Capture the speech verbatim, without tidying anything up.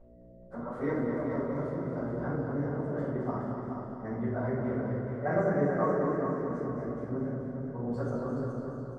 حرفيا يعني بيبقى عادي يعني مثلا هو مسلسل